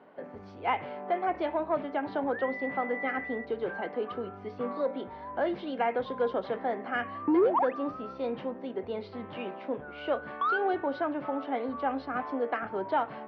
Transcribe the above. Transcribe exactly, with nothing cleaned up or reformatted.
粉丝喜爱，但他结婚后就将生活重心放在家庭，久久才推出一次新作品。而一直以来都是歌手身份的他，最近则惊喜献出自己的电视剧处女秀，今微博上就疯传一张杀青的大合照，